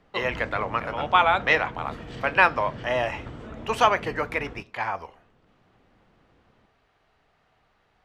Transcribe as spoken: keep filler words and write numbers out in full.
Es el que te lo manda. Vamos para adelante. Mira, para adelante. Fernando, eh, tú sabes que yo he criticado